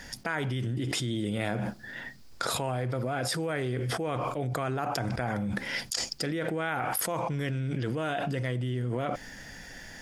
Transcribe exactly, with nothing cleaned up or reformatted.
ใต้ดินอีกทีอย่างเงี้ยครับคอยแบบว่าช่วยพวกองค์กรลับต่างๆจะเรียกว่าฟอกเงินหรือว่ายังไงดีว่า